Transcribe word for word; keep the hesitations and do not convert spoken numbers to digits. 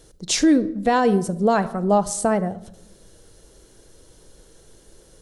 The true values of life are lost sight of.